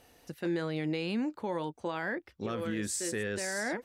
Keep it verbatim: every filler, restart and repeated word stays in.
It's a familiar name, Coral Clark. Love you, sister. sis.